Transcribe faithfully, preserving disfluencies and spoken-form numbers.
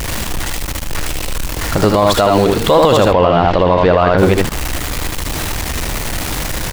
Katsotaan onko täällä muuta. Tuolla toisella puolella näyttää olevan vielä aika hyvin.